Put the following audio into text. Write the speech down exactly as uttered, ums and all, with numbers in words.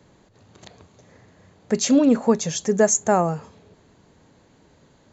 почему не хочешь ты достала